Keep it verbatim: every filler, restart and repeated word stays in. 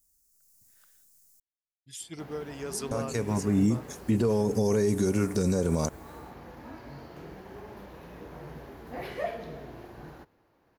Bir sürü böyle Yağ yazılar, kebabı yiyip yazılılar. bir de o orayı görür dönerim artık.